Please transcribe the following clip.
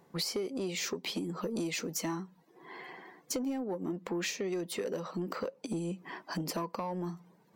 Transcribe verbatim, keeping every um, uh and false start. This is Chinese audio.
无限艺术品和艺术家。今天我们不是又觉得很可疑、很糟糕吗？